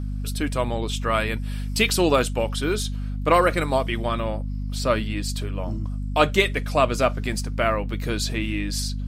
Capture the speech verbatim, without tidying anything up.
two-time All-Australian, ticks all those boxes, but I reckon it might be one or so years too long. I get the club is up against a barrel because he is